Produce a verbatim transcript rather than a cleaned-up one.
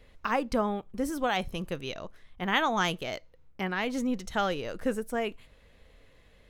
I don't, this is what I think of you and I don't like it. And I just need to tell you, because it's like,